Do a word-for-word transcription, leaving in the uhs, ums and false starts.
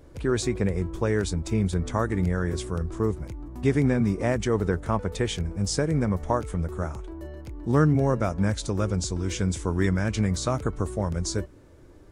Accuracy can aid players and teams in targeting areas for improvement, giving them the edge over their competition and setting them apart from the crowd. Learn more about Next eleven solutions for reimagining soccer performance at